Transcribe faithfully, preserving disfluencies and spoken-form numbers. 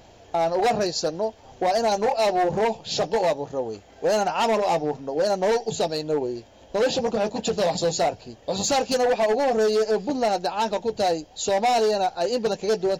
aan uga raysano waa inaan u abuuro shaqo u abuuro way waa inaan amal u abuurno waa inaan nolol u sameeyno way nolosha marka waxay ku jirtaa wax soo saarkii wax soo saarkiina waxa ugu horeeyay ee Puntland caanka ku tahay Soomaaliyana ay in badan kaga duwan